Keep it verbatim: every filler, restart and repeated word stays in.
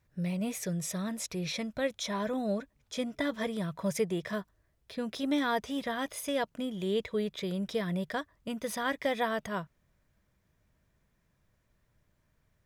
मैंने सुनसान स्टेशन पर चारों ओर चिंता भरी आँखों से देखा क्योंकि मैं आधी रात से अपनी लेट हुई ट्रेन के आने का इंतजार कर रहा था।